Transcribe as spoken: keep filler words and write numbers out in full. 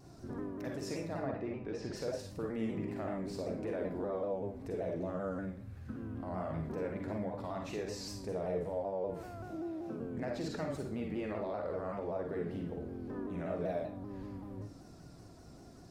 At the same time, I think the success for me becomes like, did I grow? Did I learn? Um, did I become more conscious? Did I evolve? And that just comes with me being a lot around a lot of great people. You know, that